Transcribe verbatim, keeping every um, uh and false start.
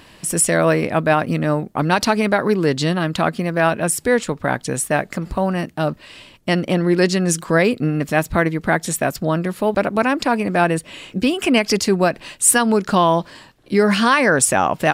necessarily about, you know, I'm not talking about religion. I'm talking about a spiritual practice, that component of, and, and religion is great. And if that's part of your practice, that's wonderful. But what I'm talking about is being connected to what some would call your higher self, that